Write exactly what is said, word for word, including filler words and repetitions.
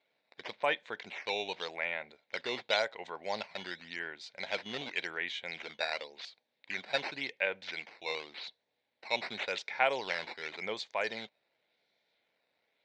It's a fight for control over land that goes back over one hundred years and has many iterations and battles. The intensity ebbs and flows. Thompson says cattle ranchers and those fighting